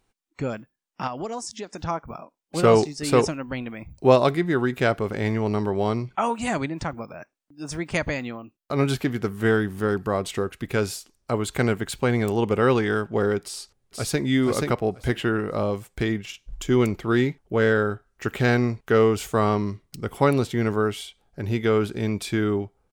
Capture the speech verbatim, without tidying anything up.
Good. Uh, what else did you have to talk about? What so, else did you say so, you had something to bring to me? Well, I'll give you a recap of annual number one. Oh, yeah. We didn't talk about that. Let's recap annual. And I'll just give you the very, very broad strokes because I was kind of explaining it a little bit earlier where it's... I sent you I a sent, couple picture of page two and three where Draken goes from the coinless universe and he goes into